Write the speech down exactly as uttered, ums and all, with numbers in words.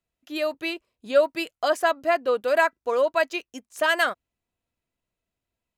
येवपी येवपी असभ्य दोतोराक पळोवपाची इत्सा ना.